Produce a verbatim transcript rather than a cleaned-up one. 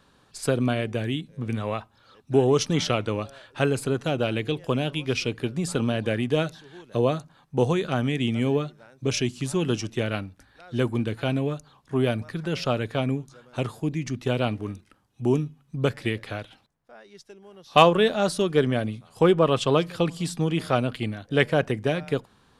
سەرمایەداری ببنەوە. بۆ ئەوەش نەیشاردەوە هەر لە سەرەتادا لەگەڵ قۆناغی گەشەکردنی سەرمایەداریدا ئەوە بەهۆی ئامێری نوێوە بەشێکی زۆر لە جوتیاران لە گوندەکانەوە ڕویان کردە شارەکان و هەر خودی جوتیاران بوون بوون بەکرێکار. هاوڕێ ئاسۆ گەرمیانی خۆی بە ڕەچەڵک خەڵکی سنووری خانەقینە لە کاتێکدا کە